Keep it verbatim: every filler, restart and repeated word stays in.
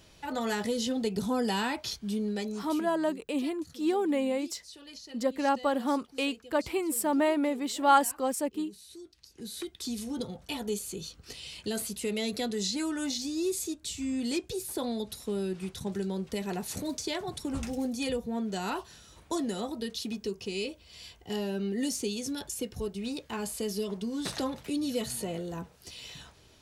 Dans la région des Grands Lacs d'une magnitude हमरा लग एहन कियो नहि अछि जकरा पर हम एक कठिन समय में विश्वास क सकी। Au sud Kivu en R D C. L'Institut américain de géologie situe l'épicentre du tremblement de terre à la frontière entre le Burundi et le Rwanda, au nord de Chibitoke. Euh, le séisme s'est produit à seize heures douze, temps universel.